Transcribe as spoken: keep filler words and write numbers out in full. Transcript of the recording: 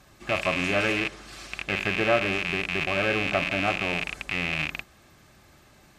familiares, etcétera, de, de, de poder haber un campeonato eh,